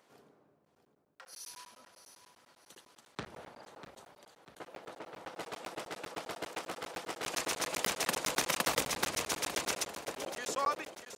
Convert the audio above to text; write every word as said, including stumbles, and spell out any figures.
O que sobe,